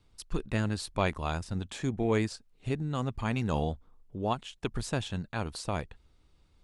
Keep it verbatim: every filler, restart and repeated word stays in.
put down his spyglass, and the two boys, hidden on the piney knoll, watched the procession out of sight.